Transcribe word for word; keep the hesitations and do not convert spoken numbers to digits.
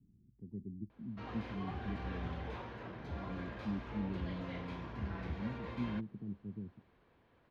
какой-то бессмысленный смысл. Мы пытались смотреться.